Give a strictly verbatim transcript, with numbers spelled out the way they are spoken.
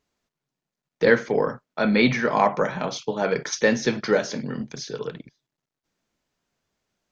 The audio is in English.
Therefore, a major opera house will have extensive dressing room facilities.